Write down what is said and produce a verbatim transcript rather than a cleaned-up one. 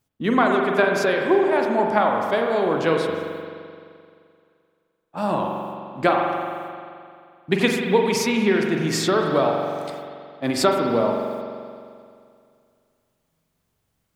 You might look at that and say, who has more power, Pharaoh or Joseph? Oh, God. Because what we see here is that he served well and he suffered well.